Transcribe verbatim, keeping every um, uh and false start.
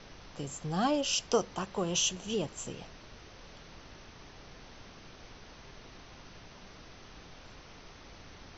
Ты знаешь, что такое Швеция?